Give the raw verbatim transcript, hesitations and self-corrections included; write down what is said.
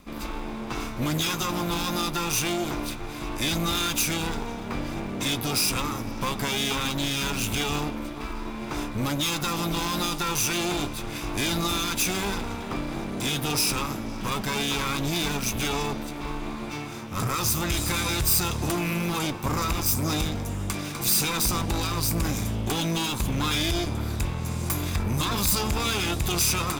Мне давно надо жить, иначе и душа покаяния ждет. Мне давно надо жить, иначе и душа покаяния ждет. Развлекается ум мой праздный, все соблазны у ног моих, но взывает душа